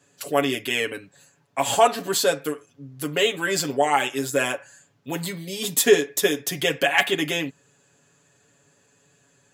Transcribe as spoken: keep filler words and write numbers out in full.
twenty a game, and one hundred percent the, the main reason why is that when you need to, to, to get back in a game,